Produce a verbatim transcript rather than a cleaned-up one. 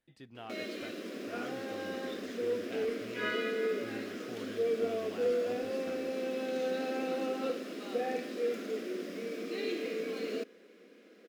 did not expect that I was going to be recorded uh, the last